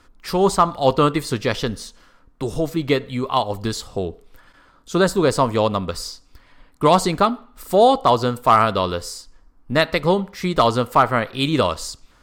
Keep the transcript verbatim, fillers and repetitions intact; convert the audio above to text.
throw some alternative suggestions to hopefully get you out of this hole. So let's look at some of your numbers. Gross income, four thousand five hundred dollars. Net take home, three thousand five hundred eighty dollars.